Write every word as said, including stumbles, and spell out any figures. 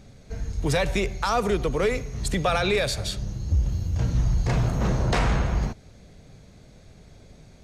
που θα έρθει αύριο το πρωί στην παραλία σας.